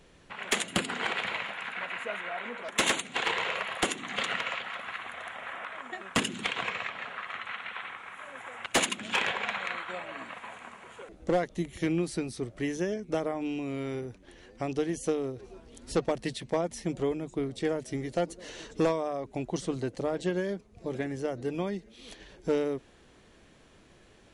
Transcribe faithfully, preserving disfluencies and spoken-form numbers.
Ma ti stai sgarrando troppo. Practic nu sunt surprize, dar am, am dorit să, să participați împreună cu ceilalți invitați la concursul de tragere organizat de noi.